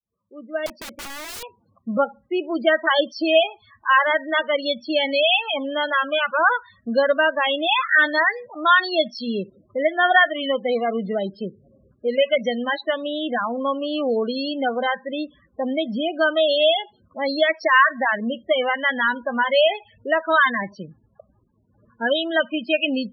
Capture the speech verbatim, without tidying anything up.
ઉજવાય છે ત્યારે ભક્તિ પૂજા થાય છે, આરાધના કરીએ છીએ અને એમના નામે આપણે ગરબા ગાઈને આનંદ માણીએ છીએ. એટલે નવરાત્રીનો તહેવાર ઉજવાય છે. એટલે કે જન્માષ્ટમી, રામનવમી, હોળી, નવરાત્રી, તમને જે ગમે એ અહીંયા ચાર ધાર્મિક તહેવારના નામ તમારે લખવાના છે. હવે એમ લખ્યું છે કે